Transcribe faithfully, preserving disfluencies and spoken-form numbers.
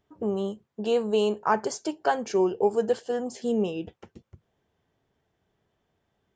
company gave Wayne artistic control over the films he made.